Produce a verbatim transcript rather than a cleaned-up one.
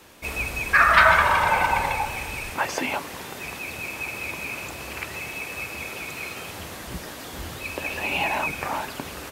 I see him. There's a hen out front.